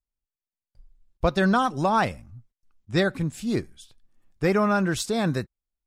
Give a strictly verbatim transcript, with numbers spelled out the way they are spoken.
But they're not lying. They're confused. They don't understand that